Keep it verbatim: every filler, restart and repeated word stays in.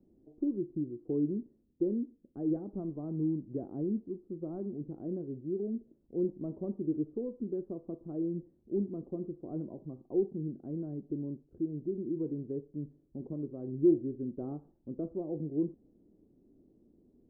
positive Folgen, denn Japan war nun geeint sozusagen unter einer Regierung und man konnte die Ressourcen besser verteilen und man konnte vor allem auch nach außen hin Einheit demonstrieren gegenüber dem Westen und konnte sagen, jo, wir sind da, und das war auch ein Grund,